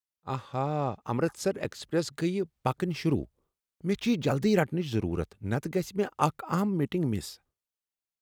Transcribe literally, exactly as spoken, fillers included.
آہا! امرتسر ایکسپریس گیہ پکن شروع ۔ مےٚ چھ یہ جلدی رٹنٕچ ضٔروٗرت نتہٕ گژھِ مےٚ اکھ اہم میٹنگ مس۔